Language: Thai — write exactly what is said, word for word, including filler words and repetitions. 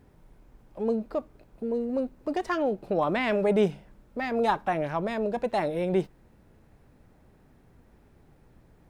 มึงก็มึงมึงมึงก็ช่างหัวแม่มึงไปดิแม่มึงอยากแต่งกับเขาแม่มึงก็ไปแต่งเองดิ